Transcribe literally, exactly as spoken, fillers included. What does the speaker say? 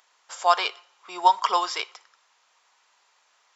afford it, we won't close it.